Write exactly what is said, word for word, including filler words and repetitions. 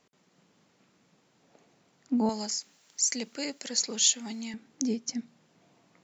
голос слепые прослушивания дети